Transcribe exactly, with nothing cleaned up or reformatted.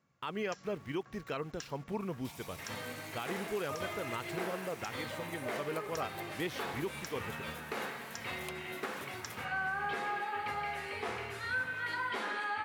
আমি আপনার বিরক্তির কারণটা সম্পূর্ণ বুঝতে পারছি। গাড়ির উপর এমন একটা নাছোড়বান্দা দাগের সঙ্গে মোকাবেলা করা বেশ বিরক্তিকর হতে পারে।